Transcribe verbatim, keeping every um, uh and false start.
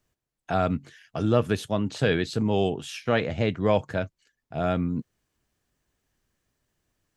Um, I love this one too. It's a more straight ahead rocker. Um,